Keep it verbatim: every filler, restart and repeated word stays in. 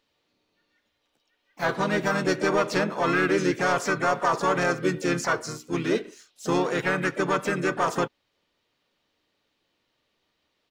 এখন এখানে দেখতে পাচ্ছেন অলরেডি লেখা আছে the password has been changed successfully। So এখানে দেখতে পাচ্ছেন যে পাসওয়ার্ড